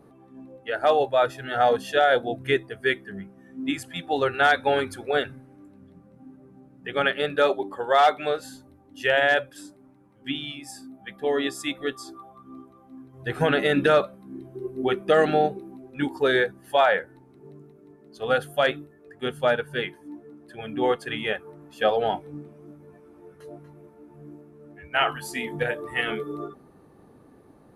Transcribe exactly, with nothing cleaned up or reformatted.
Yahweh B'Shem Yahushai will get the victory. These people are not going to win. They're going to end up with charagmas, jabs, V's, Victoria's Secrets. They're going to end up with thermal nuclear fire. So let's fight the good fight of faith to endure to the end. Shalom. And not receive that hymn